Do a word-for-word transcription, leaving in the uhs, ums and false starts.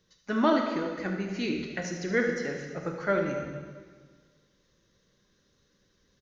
The molecule can be viewed as a derivative of acrolein.